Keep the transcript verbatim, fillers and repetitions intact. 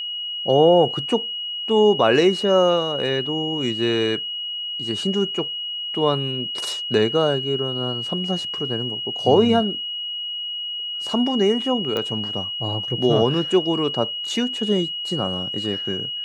어, 그쪽도 말레이시아에도 이제 이제 힌두 쪽 또한 내가 알기로는 한 삼, 사십 퍼센트 되는 것 같고 거의 음, 한 삼분의 일 정도야, 전부 다. 아, 뭐 그렇구나. 어느 쪽으로 다 치우쳐져 있진 않아. 이제 그